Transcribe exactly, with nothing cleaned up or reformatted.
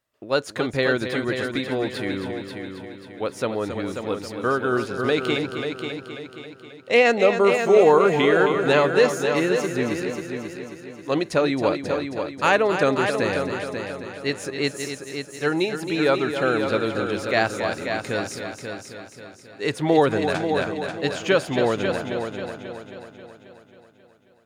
let's compare let's the two richest people to, to what someone who flips burgers is making. And number four here, now this is a doozy. Let me tell you what, I don't understand. It's, it's, it's, it's, there needs to be other terms other than just gaslighting, because it's more than that. It's just more than that.